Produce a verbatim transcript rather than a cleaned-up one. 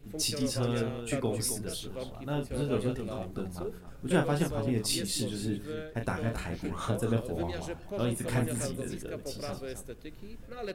骑机车去公司的时候，那不是有时候停红灯吗？我居然发现旁边的骑士就是还打开台布，然后在那边滑滑，然后一直看自己的这个机车。